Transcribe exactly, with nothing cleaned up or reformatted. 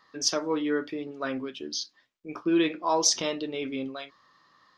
in several European languages, including all Scandinavian languages.